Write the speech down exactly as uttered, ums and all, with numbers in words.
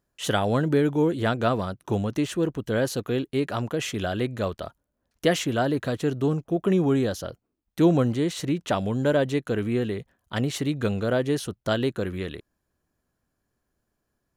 श्रावणबेळगोळ ह्या गांवांत गोमतेश्वर पुतळ्या सकयल एक आमकां शिलालेख गावता. त्या शिलालेखाचेर दोन कोंकणी वळी आसात, त्यो म्हणजे श्री चामुंडराजे करवियले आनी श्री गंगराजे सुत्ताले करवियले.